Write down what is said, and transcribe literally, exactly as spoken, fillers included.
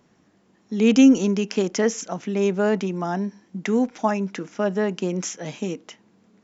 leading indicators of labour demand do point to further gains ahead